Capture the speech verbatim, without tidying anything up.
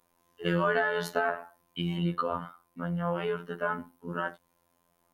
Egoera ez da idilikoa, baina hogei urtetan urrats